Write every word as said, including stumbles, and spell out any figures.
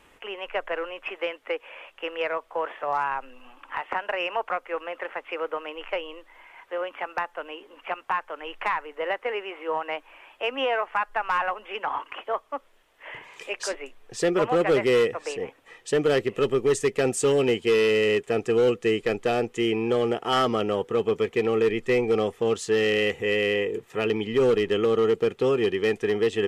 clinica per un incidente che mi era occorso a, a Sanremo, proprio mentre facevo Domenica In, avevo inciampato nei, inciampato nei cavi della televisione e mi ero fatta male a un ginocchio. E così. Sembra proprio che sì, sembra che proprio queste canzoni che tante volte i cantanti non amano proprio perché non le ritengono forse eh, fra le migliori del loro repertorio diventano invece le